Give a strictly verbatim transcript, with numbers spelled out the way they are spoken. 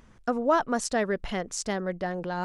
"Of what must I repent?" stammered Danglars.